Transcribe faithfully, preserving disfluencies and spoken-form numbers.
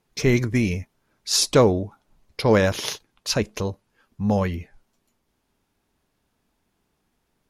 Ceg ddu, stow, troell, teitl, moi.